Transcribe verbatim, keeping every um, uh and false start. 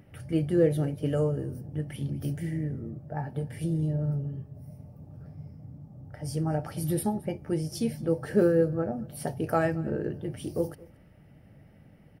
toutes les deux, elles ont été là euh, depuis le début, euh, bah, depuis euh, quasiment la prise de sang, en fait, positif. Donc, euh, voilà, ça fait quand même euh, depuis octobre.